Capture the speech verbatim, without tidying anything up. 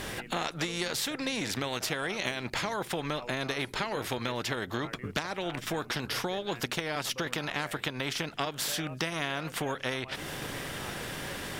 Uh, the uh, Sudanese military and powerful mil and a powerful military group battled for control of the chaos-stricken African nation of Sudan for a